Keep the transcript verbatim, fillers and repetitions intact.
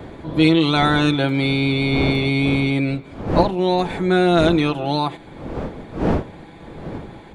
بالعالمين الرحمن الرحيم